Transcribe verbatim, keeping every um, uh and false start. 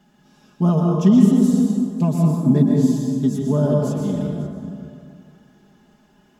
Well, Jesus doesn't mince his words here.